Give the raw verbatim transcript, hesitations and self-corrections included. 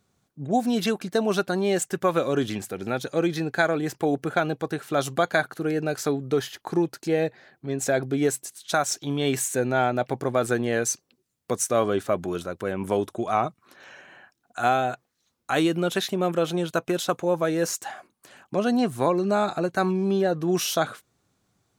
głównie dzięki temu, że to nie jest typowe origin story. Znaczy origin Carol jest poupychany po tych flashbackach, które jednak są dość krótkie, więc jakby jest czas i miejsce na, na poprowadzenie podstawowej fabuły, że tak powiem, wątku A. A, a jednocześnie mam wrażenie, że ta pierwsza połowa jest może nie wolna, ale tam mija dłuższa